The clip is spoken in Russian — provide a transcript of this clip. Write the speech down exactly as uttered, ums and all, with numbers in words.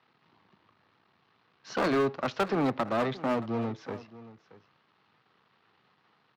Салют, а что ты мне подаришь на одиннадцать?